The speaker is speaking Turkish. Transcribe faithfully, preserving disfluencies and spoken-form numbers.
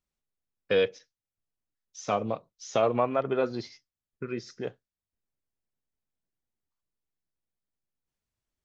Evet. Sarma, sarmanlar biraz risk- riskli.